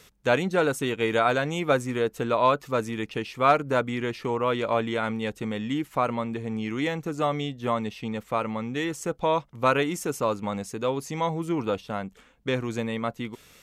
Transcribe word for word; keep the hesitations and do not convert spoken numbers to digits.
در این جلسه غیرعلنی وزیر اطلاعات، وزیر کشور، دبیر شورای عالی امنیت ملی، فرمانده نیروی انتظامی، جانشین فرمانده سپاه و رئیس سازمان صدا و سیما حضور داشتند. بهروز نعمتی